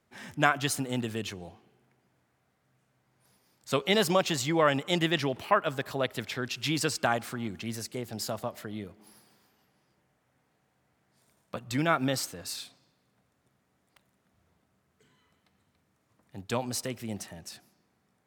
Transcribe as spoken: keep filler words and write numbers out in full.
not just an individual. So inasmuch as you are an individual part of the collective church, Jesus died for you. Jesus gave himself up for you. But do not miss this. And don't mistake the intent.